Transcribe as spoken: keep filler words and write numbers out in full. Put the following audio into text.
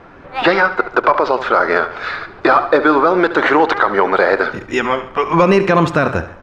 Ja, ja, de, de papa zal het vragen, ja. Ja, hij wil wel met de grote camion rijden. Ja, maar wanneer kan hem starten?